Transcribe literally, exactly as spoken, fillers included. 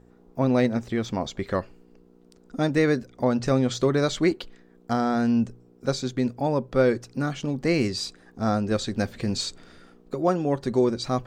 online and through your smart speaker. I'm David on Telling Your Story this week, and this has been all about national days and their significance. Got one more to go that's happened